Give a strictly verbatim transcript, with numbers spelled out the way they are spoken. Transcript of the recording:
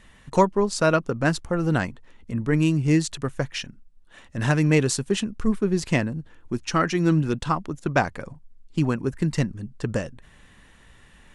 The corporal sat up the best part of the night in bringing his to perfection, and having made a sufficient proof of his cannon, with charging them to the top with tobacco, he went with contentment to bed.